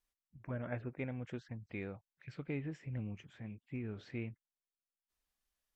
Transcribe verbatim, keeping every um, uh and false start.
Bueno, eso tiene mucho sentido. Eso que dices tiene mucho sentido, sí.